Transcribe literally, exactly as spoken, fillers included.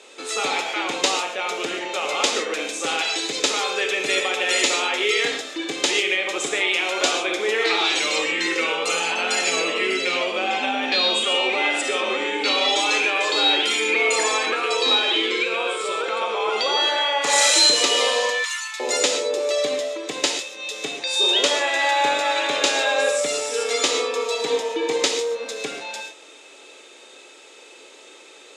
Inside, how wide, I believe the hunger inside. Try living day by day by year, being able to stay out of the clear. I know you know that, I know you know that, I know, so let's go. You know I know that, you know I know that, you know, so come on, let's go. So let's go.